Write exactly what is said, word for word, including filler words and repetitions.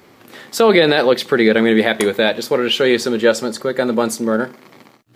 So again, that looks pretty good. I'm going to be happy with that. Just wanted to show you some adjustments quick on the Bunsen burner.